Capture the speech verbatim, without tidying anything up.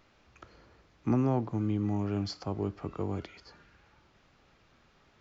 много мы можем с тобой поговорить